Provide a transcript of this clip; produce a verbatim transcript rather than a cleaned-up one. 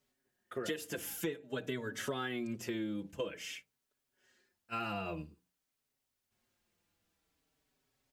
Correct. Just to fit what they were trying to push. Um,